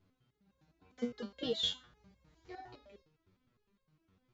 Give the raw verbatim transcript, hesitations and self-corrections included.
Ты тупишь.